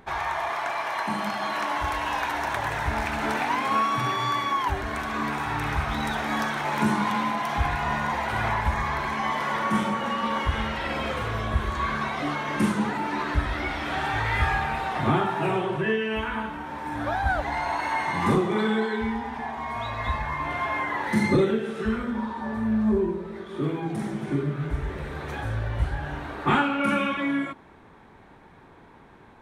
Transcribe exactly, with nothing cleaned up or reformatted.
But it's true, so true. I